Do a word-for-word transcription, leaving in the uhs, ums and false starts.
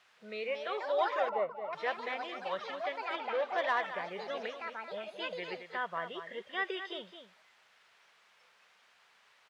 मेरे तो होश उड़ गए जब मैंने वॉशिंगटन की लोकल आर्ट गैलरियों में ऐसी विविधता वाली कृतियां देखी।